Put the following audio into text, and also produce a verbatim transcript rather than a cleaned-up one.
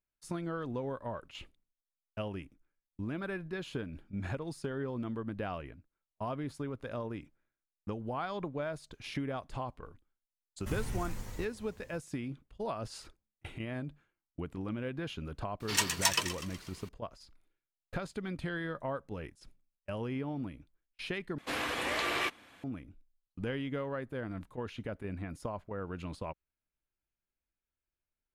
Slinger Lower Arch, L E. Limited edition metal serial number medallion, obviously with the L E. The Wild West Shootout Topper. So this one is with the S E Plus and with the limited edition. The topper is exactly what makes this a plus. Custom interior art blades, L E only. Shaker only. There you go right there. And of course you got the enhanced software, original software.